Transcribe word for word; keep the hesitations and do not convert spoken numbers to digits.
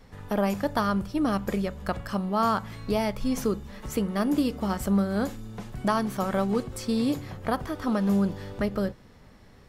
อะไรก็ตามที่มาเปรียบกับคำว่าแย่ที่สุดสิ่งนั้นดีกว่าเสมอด้านสรวุฒิชี้รัฐธรรมนูญไม่เปิด